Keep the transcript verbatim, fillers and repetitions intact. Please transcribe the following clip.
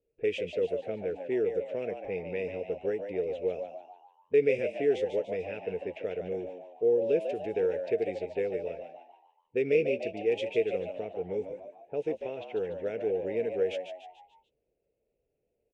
Patients overcome their fear of the chronic pain may help a great deal as well. They may have fears of what may happen if they try to move, or lift or do their activities of daily life. They may need to be educated on proper movement, healthy posture, and gradual reintegration.